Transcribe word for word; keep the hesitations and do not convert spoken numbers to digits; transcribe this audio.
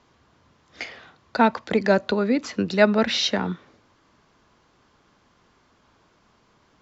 как приготовить для борща